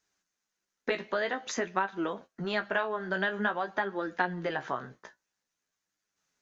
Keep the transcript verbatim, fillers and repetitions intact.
Per poder observar-lo, n'hi ha prou amb donar una volta al voltant de la font.